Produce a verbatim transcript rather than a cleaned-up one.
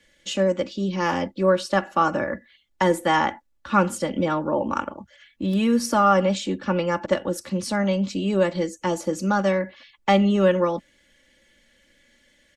sure that he had your stepfather as that constant male role model. You saw an issue coming up that was concerning to you at his as his mother, and you enrolled.